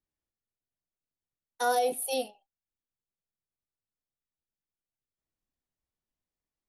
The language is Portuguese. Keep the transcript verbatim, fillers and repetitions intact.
Ai, sim.